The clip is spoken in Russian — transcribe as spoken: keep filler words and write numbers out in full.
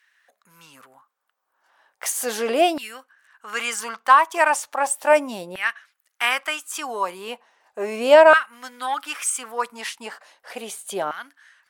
миру. К сожалению, в результате распространения этой теории вера многих сегодняшних христиан